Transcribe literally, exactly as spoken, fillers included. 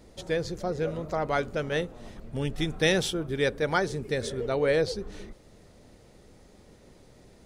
E fazendo um trabalho também muito intenso, eu diria até mais intenso que da U E S,